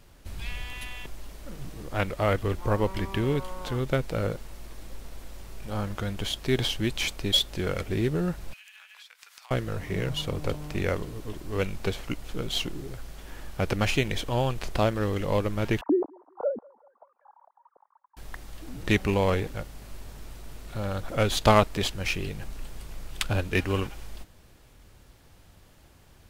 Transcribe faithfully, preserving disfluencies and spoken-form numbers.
and I will probably do do that. Uh, I'm going to still switch this to a lever. Set the timer here so that the uh, when the uh, the machine is on, the timer will automatically deploy uh, uh, uh, start this machine, and it will